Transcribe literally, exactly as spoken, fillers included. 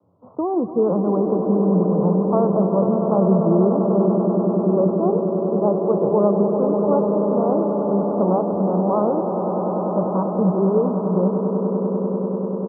Stories here in the Waco community, and part of what we try to do is listen. That's what the Oral History Collection does, is collect memoirs that have to do with